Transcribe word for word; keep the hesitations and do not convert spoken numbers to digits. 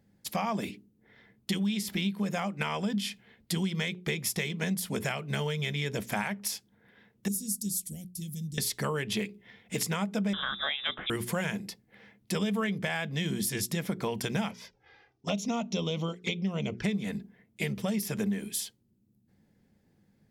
It's folly. Do we speak without knowledge? Do we make big statements without knowing any of the facts? This is destructive and discouraging. It's not the true friend. Delivering bad news is difficult enough. Let's not deliver ignorant opinion in place of the news.